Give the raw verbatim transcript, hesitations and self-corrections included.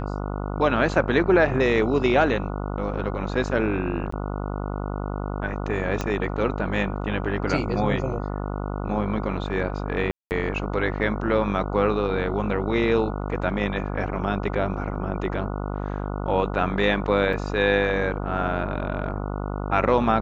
Bueno, esa película es de Woody Allen. ¿Lo, lo conoces al a este a ese director? También tiene películas Sí, es muy muy famoso. muy muy conocidas. Eh, yo por ejemplo me acuerdo de Wonder Wheel, que también es, es romántica, más romántica. O también puede ser ah, a Roma